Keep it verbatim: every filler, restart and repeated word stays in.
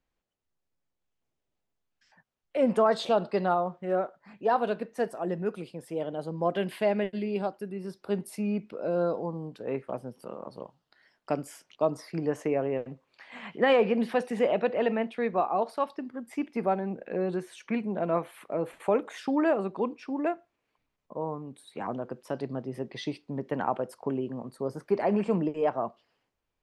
In Deutschland, genau, ja. Ja, aber da gibt es jetzt alle möglichen Serien. Also Modern Family hatte dieses Prinzip äh, und ich weiß nicht, also ganz, ganz viele Serien. Naja, jedenfalls diese Abbott Elementary war auch so auf dem Prinzip. Die waren in, äh, das spielt in einer F- äh, Volksschule, also Grundschule. Und ja, und da gibt es halt immer diese Geschichten mit den Arbeitskollegen und so. Also es geht eigentlich um Lehrer.